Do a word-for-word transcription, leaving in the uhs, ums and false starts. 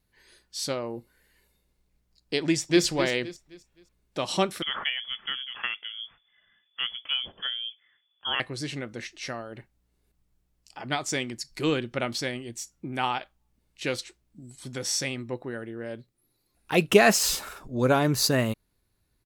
So, at least this way, this, this, this, this. the hunt for the acquisition of the shard, I'm not saying it's good, but I'm saying it's not just the same book we already read. I guess what I'm saying